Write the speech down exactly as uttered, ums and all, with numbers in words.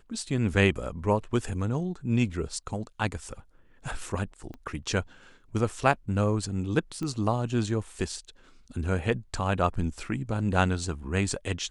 Christian Weber brought with him an old negress called Agatha, a frightful creature, with a flat nose and lips as large as your fist, and her head tied up in three bandanas of razor-edged